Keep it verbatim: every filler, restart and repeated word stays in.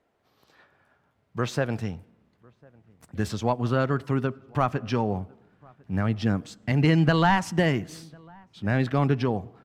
Verse seventeen. This is what was uttered through the prophet Joel. Now he jumps. And in the last days, so now he's gone to Joel.